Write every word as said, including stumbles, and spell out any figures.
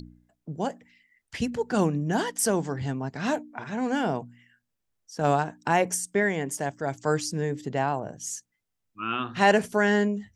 what people go nuts over him. Like, I, I don't know. So I, I experienced after I first moved to Dallas. Wow. Had a friend